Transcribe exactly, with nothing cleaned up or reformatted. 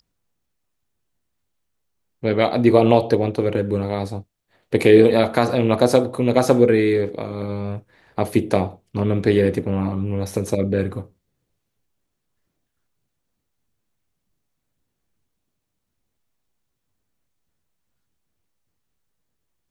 Poi, ma- dico a notte quanto verrebbe una casa. Perché io a casa, una casa, una casa vorrei eh, affittare, non non pagare tipo una, una stanza d'albergo.